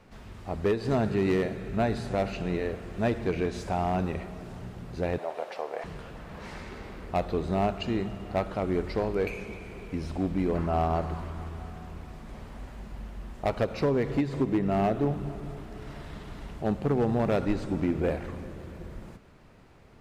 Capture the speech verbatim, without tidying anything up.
A beznadje je najstrašnije, najteže stanje za jednoga čoveka. A to znači kakav je čovek izgubio nadu. A kad čovek izgubi nadu, on prvo mora da izgubi veru.